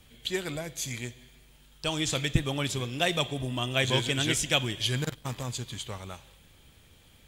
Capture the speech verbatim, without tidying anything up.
Pierre l'a tiré. Je n'ai pas entendu cette histoire-là.